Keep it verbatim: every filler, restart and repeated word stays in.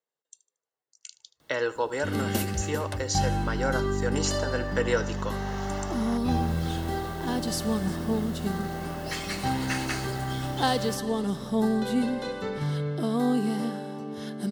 El gobierno egipcio es el mayor accionista del periódico. Oh, I just wanna hold you. I just wanna hold you. Oh yeah.